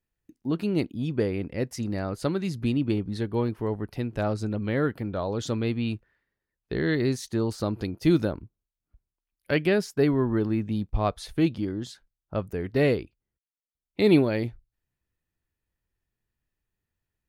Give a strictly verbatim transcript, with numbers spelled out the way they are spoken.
looking at eBay and Etsy now, some of these Beanie Babies are going for over ten thousand American dollars, so maybe there is still something to them. I guess they were really the Pops figures of their day. Anyway,